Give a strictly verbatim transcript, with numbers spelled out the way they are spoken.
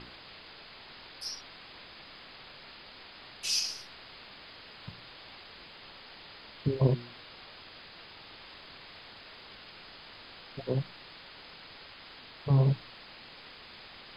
Uhum. Uhum. Uhum.